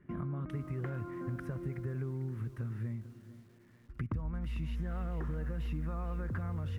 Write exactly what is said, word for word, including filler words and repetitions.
אמרת לי תראה, הם קצת יגדלו ותבין, פתאום הם שישיה, עוד רגע שבעה וכמה ש...